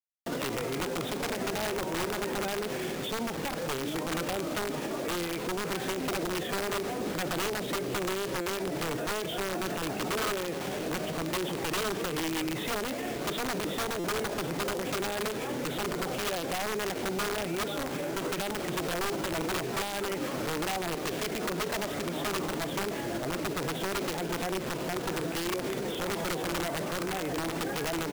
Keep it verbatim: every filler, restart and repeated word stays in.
Y los consejos regionales, los gobiernos regionales somos parte de eso, por lo tanto, eh, como presidente de la comisión, trataremos, ¿cierto?, de tener nuestros esfuerzos, nuestras inquietudes, nuestras también sugerencias y visiones, que son las visiones de los consejeros regionales, que son recogidas de cada una de las comunas, y eso esperamos que se traduzca en algunos planes, programas específicos de capacitación y formación a nuestros profesores, que es algo tan importante porque ellos son los que hacen la reforma y tenemos que entregarlo.